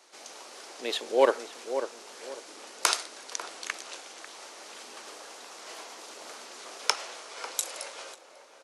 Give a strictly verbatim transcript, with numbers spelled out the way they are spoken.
Need some water. Need some water. water.